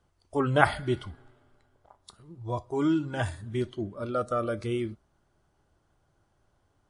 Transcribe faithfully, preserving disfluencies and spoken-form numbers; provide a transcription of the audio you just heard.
Qul nahbitu. Wa qul nahbitu. Allah Ta'ala gave